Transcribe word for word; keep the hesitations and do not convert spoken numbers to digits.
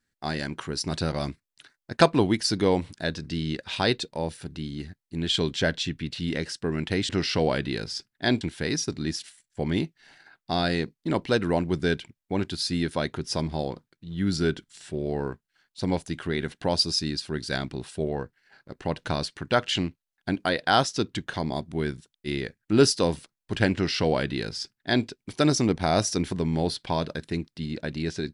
I am Chris Natterer. A couple of weeks ago, at the height of the initial ChatGPT experimentation to show ideas and in phase, at least for me, I you know played around with it, wanted to see if I could somehow use it for some of the creative processes, for example, for a podcast production. And I asked it to come up with a list of potential show ideas. And I've done this in the past, and for the most part, I think the ideas that it